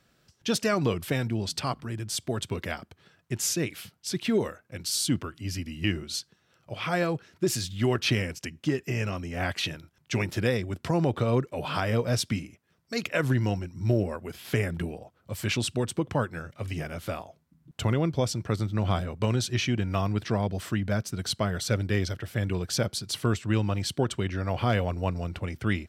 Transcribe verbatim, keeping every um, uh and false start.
Just download FanDuel's top-rated sportsbook app. It's safe, secure, and super easy to use. Ohio, this is your chance to get in on the action. Join today with promo code OhioSB. Make every moment more with FanDuel, official sportsbook partner of the N F L. twenty-one plus and present in Ohio. Bonus issued in non-withdrawable free bets that expire seven days after FanDuel accepts its first real money sports wager in Ohio on one one twenty-three.